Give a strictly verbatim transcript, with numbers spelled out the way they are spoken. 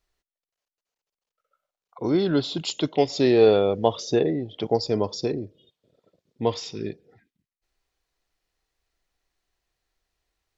Oui, le sud, je te conseille euh, Marseille. Je te conseille Marseille. Marseille.